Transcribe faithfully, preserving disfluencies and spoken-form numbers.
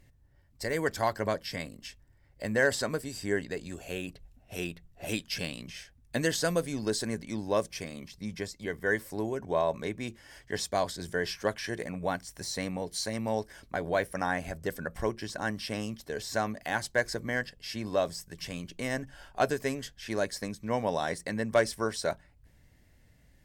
Today we're talking about change. And there are some of you here that you hate, hate, hate change. And there's some of you listening that you love change. You just, you're very fluid. Well, maybe your spouse is very structured and wants the same old, same old. My wife and I have different approaches on change. There's some aspects of marriage she loves the change in. Other things, she likes things normalized, and then vice versa.